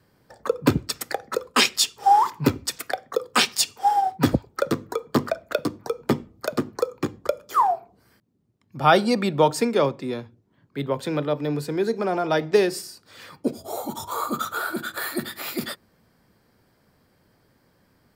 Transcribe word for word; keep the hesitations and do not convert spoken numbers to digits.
भाई ये beat boxing क्या होती है? बीट बॉक्सिंग मतलब अपने मुंह से म्यूजिक बनाना, लाइक दिस।